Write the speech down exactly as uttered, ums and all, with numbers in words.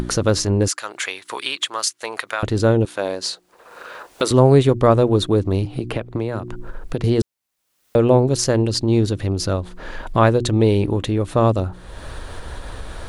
of us in this country, for each must think about his own affairs. As long as your brother was with me, he kept me up, but he is no longer send us news of himself, either to me or to your father.